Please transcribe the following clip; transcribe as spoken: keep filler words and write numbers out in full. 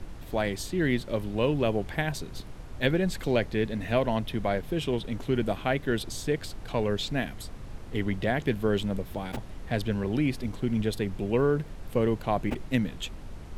fly a series of low-level passes. Evidence collected and held onto by officials included the hiker's six color snaps. A redacted version of the file has been released, including just a blurred, photocopied image.